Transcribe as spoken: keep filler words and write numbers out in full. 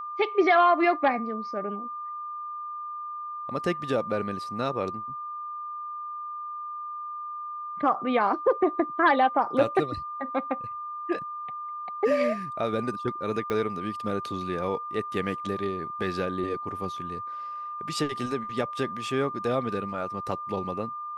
Tek bir cevabı yok bence bu sorunun. Ama tek bir cevap vermelisin. Ne yapardın? Tatlı ya. Hala tatlı. Tatlı mı? Abi ben de çok arada kalıyorum da büyük ihtimalle tuzlu ya. O et yemekleri, bezelye, kuru fasulye. Bir şekilde yapacak bir şey yok. Devam ederim hayatıma tatlı olmadan.